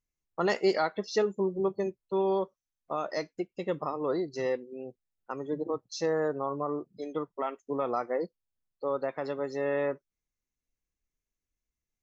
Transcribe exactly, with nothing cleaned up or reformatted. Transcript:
মানে এই আর্টিফিশিয়াল ফুলগুলো কিন্তু আহ, একদিক থেকে ভালোই যে উম, আমি যদি হচ্ছে নর্মাল ইনডোর প্লান্ট গুলা লাগাই, তো দেখা যাবে যে